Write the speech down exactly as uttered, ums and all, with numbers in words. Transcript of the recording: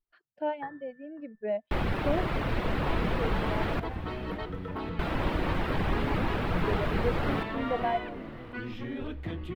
Hatta yani dediğim gibi